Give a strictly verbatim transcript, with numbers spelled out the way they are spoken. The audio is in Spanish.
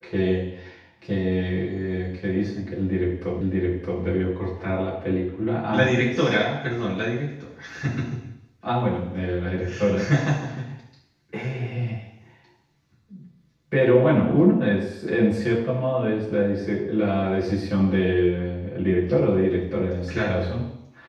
que, que, que dicen que el director, el director debió cortar la película. La antes. directora, perdón, la directora. Ah, bueno, eh, la directora. eh, pero bueno, uno es, en cierto modo, es la, la decisión del director o directora en este claro. caso.